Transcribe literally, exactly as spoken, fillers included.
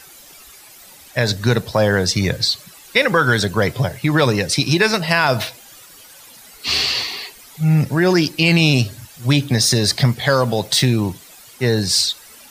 as good a player as he is. Dana Berger is a great player. He really is. He he doesn't have really any weaknesses comparable to his